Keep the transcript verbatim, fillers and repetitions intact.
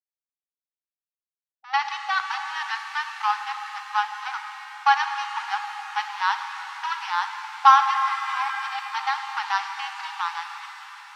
નજીકના અન્ય રસપ્રદ પ્રોજેક્ટ અથવા સ્થળો પરમવીરપુરમ, મન્યાર, સોલિયાર, પાગલપુર અને અનાસપલાઈ ટેકરીવાળા છે.